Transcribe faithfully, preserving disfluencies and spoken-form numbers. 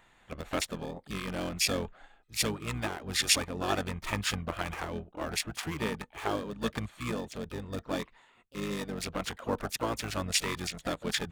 of a festival, you know, and so so in that was just like a lot of intention behind how artists were treated, how it would look and feel, so it didn't look like eh, there was a bunch of corporate sponsors on the stages and stuff, which had